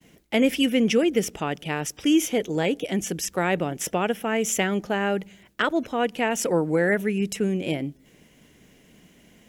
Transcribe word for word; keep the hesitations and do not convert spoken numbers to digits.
And if you've enjoyed this podcast, please hit like and subscribe on Spotify, SoundCloud, Apple Podcasts, or wherever you tune in.